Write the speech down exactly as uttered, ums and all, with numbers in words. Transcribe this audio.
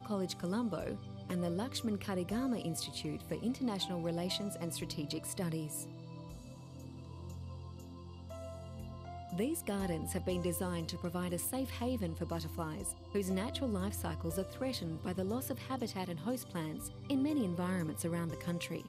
College Colombo and the Lakshman Kadigama Institute for International Relations and Strategic Studies. These gardens have been designed to provide a safe haven for butterflies whose natural life cycles are threatened by the loss of habitat and host plants in many environments around the country.